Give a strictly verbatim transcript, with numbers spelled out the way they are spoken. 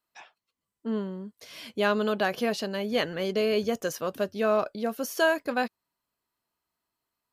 Mm. Ja, men och där kan jag känna igen mig. Det är jättesvårt för att jag, jag försöker verkligen